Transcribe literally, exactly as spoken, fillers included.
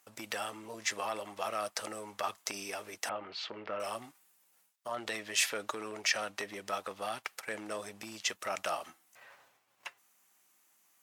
Abhidham Ujvalam Bharatanum Bhakti Avitam Sundaram Ande Vishva Guruncha Divya Bhagavat Prem Nohi Bija Pradam.